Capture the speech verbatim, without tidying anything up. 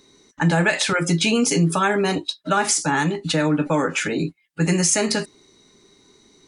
and director of the Genes Environment Lifespan Gel Laboratory within the Center